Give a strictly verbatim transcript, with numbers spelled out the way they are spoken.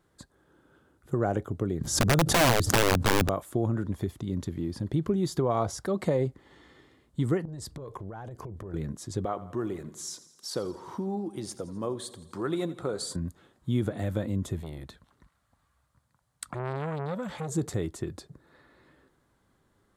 for Radical Brilliance. So by the time I was there, there were about four hundred fifty interviews, and people used to ask, okay, you've written this book, Radical Brilliance. It's about brilliance. So who is the most brilliant person you've ever interviewed? And I never hesitated